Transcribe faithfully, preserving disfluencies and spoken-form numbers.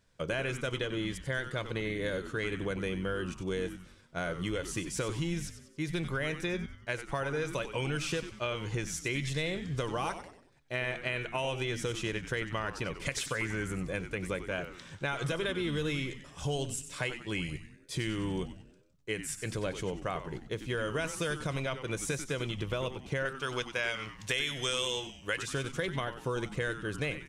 Oh, that is W W E's parent company, uh, created when they merged with uh, U F C. So he's he's been granted, as part of this, like ownership of his stage name, The Rock, and, and all of the associated trademarks, you know, catchphrases and, and things like that. Now, W W E really holds tightly to its intellectual property. If you're a wrestler coming up in the system and you develop a character with them, they will register the trademark for the character's name.